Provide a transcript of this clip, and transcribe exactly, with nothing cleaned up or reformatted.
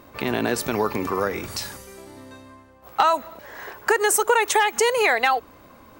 And it's been working great. Oh, goodness, look what I tracked in here. Now,